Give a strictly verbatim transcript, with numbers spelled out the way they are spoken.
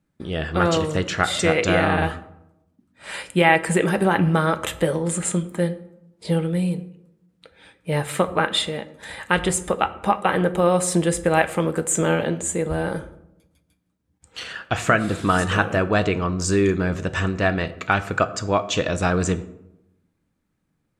Yeah, imagine oh, if they tracked shit, that down. Yeah, yeah, because it might be like marked bills or something. Do you know what I mean? Yeah, fuck that shit. I'd just put that, pop that in the post and just be like, from a Good Samaritan, see you later. A friend of mine had their wedding on Zoom over the pandemic. I forgot to watch it as I was in